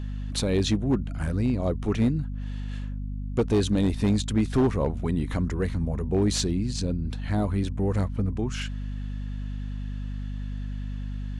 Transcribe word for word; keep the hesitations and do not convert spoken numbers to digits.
Say as you would, Ailey, I put in. But there's many things to be thought of when you come to reckon what a boy sees and how he's brought up in the bush.